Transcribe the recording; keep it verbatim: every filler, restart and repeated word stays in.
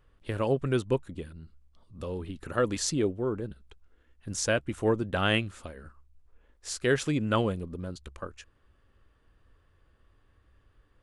He had opened his book again, though he could hardly see a word in it, and sat before the dying fire, scarcely knowing of the men's departure.